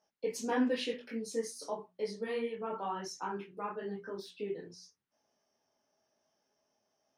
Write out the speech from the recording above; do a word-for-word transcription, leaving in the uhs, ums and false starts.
Its membership consists of Israeli rabbis and rabbinical students.